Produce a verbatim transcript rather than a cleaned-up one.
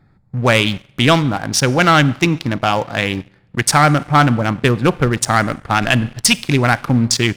way beyond that. And so when I'm thinking about a retirement plan and when I'm building up a retirement plan, and particularly when I come to